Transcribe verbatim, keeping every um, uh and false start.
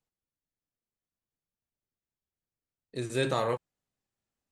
ازاي تعرف؟